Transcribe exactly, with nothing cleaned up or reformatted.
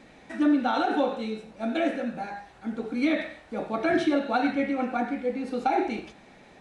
them in the other four things, embrace them back, and to create a potential qualitative and quantitative society